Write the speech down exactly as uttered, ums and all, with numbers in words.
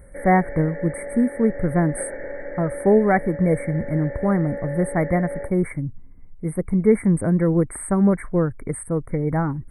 factor which chiefly prevents our full recognition and employment of this identification is the conditions under which so much work is still carried on.